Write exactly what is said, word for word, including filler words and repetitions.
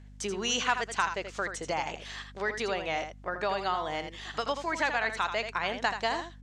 Do we have a topic for today? We're doing it. We're going all in. But before we talk about our topic, I am Becca.